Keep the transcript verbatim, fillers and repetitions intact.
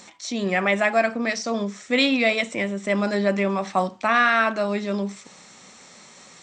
Tinha, mas agora começou um frio, aí assim, essa semana eu já dei uma faltada, hoje eu não